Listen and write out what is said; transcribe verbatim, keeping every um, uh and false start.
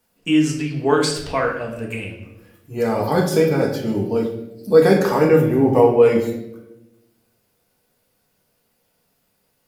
is the worst part of the game. Yeah, I'd say that too. Like, like I kind of knew about like